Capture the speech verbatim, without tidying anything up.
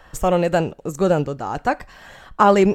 Stvarno jedan zgodan dodatak. Ali